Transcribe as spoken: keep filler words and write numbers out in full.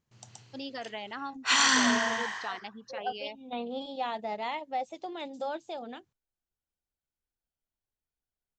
तो नहीं कर रहे हैं ना हम कि हाँ चलो यार जाना ही अभी चाहिए। नहीं याद आ रहा है, वैसे तुम इंदौर से हो ना?